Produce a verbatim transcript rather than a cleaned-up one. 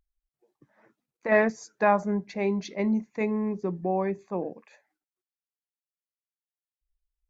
This doesn't change anything, the boy thought.